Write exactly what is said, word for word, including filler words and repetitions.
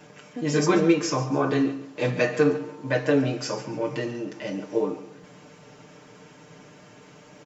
It's a good mix of modern, a better better mix of modern and old.